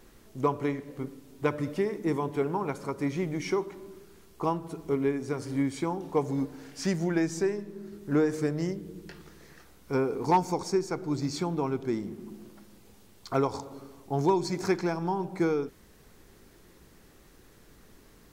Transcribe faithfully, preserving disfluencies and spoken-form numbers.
d'appliquer éventuellement la stratégie du choc quand les institutions, quand vous, si vous laissez le F M I euh, renforcer sa position dans le pays. Alors, on voit aussi très clairement que